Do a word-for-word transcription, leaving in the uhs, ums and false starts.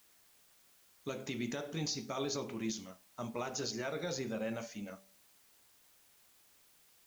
L'activitat principal és el turisme, amb platges llargues i d'arena fina.